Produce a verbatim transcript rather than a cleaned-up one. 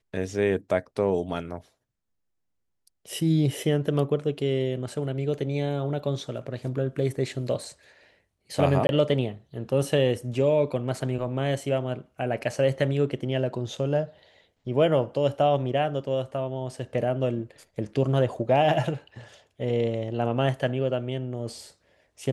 ese tacto humano. Sí, sí, antes me acuerdo que, no sé, un amigo tenía una consola, por ejemplo el PlayStation dos. Y solamente Ajá. él lo tenía. Entonces yo con más amigos más íbamos al- a la casa de este amigo que tenía la consola. Y bueno, todos estábamos mirando, todos estábamos esperando el, el turno de jugar. Eh, la mamá de este amigo también nos